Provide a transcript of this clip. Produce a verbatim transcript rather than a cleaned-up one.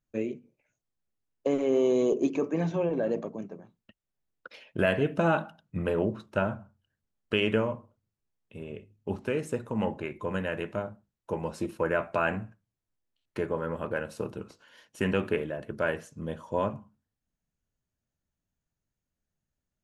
Ok. Eh, ¿y qué opinas sobre la arepa? Cuéntame. La arepa me gusta, pero eh, ustedes es como que comen arepa como si fuera pan que comemos acá nosotros. Siento que la arepa es mejor